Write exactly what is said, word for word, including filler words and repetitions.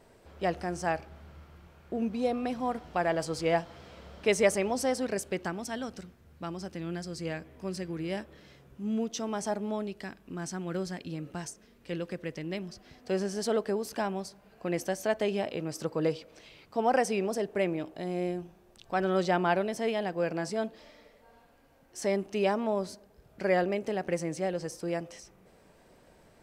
y alcanzar un bien mejor para la sociedad, que si hacemos eso y respetamos al otro, vamos a tener una sociedad con seguridad mucho más armónica, más amorosa y en paz, que es lo que pretendemos. Entonces eso es lo que buscamos con esta estrategia en nuestro colegio. ¿Cómo recibimos el premio? Eh, cuando nos llamaron ese día en la gobernación, sentíamos realmente la presencia de los estudiantes.